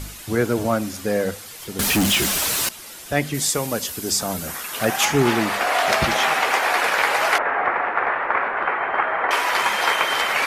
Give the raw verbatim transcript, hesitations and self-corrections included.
We're the ones there for the future. Thank you so much for this honor. I truly appreciate it.